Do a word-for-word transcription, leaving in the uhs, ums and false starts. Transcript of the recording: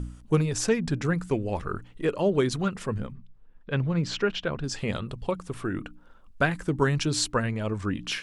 When he essayed to drink the water, it always went from him, and when he stretched out his hand to pluck the fruit, back the branches sprang out of reach.